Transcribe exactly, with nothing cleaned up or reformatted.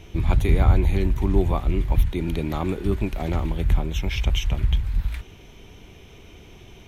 hatte er einen hellen Pullover an, auf dem der Name irgendeiner amerikanischen Stadt stand.